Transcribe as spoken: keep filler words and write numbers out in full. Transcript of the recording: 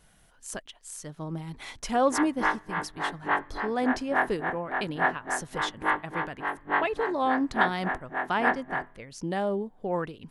such a civil man, tells me that he thinks we shall have plenty of food, or anyhow sufficient for everybody for quite a long time, provided that there's no hoarding.